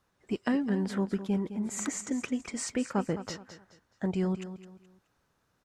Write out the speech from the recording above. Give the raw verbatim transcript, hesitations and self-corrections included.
The omens will begin insistently to speak of it, and you'll